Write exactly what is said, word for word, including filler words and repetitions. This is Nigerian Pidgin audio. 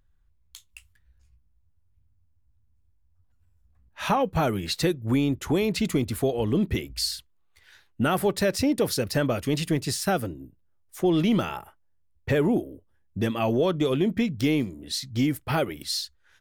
How Paris take win twenty twenty-four Olympics. Now for thirteenth of September twenty twenty-seven, for Lima, Peru, them award the Olympic Games give Paris.